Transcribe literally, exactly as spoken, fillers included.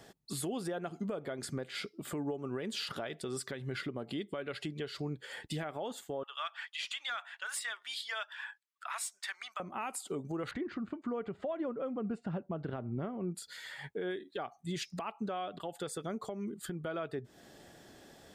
so sehr nach Übergangsmatch für Roman Reigns schreit, dass es gar nicht mehr schlimmer geht, weil da stehen ja schon die Herausforderer, die stehen ja, das ist ja wie hier, hast einen Termin beim Arzt irgendwo, da stehen schon fünf Leute vor dir und irgendwann bist du halt mal dran, ne? Und äh, ja, die warten da drauf, dass sie rankommen. Finn Balor, der